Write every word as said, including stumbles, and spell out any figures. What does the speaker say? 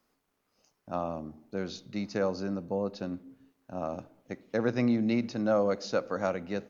Um, there's details in the bulletin, uh, everything you need to know except for how to get